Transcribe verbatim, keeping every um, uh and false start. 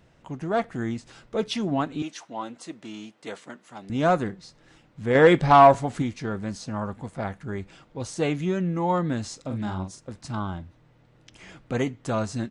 directories, but you want each one to be different from the others. Very powerful feature of Instant Article Factory, will save you enormous amounts of time. But it doesn't